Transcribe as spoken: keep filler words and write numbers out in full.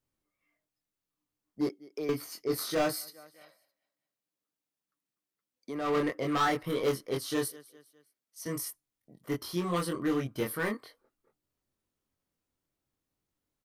it, it's it's just, you know, in in my opinion, it's it's just since the team wasn't really different.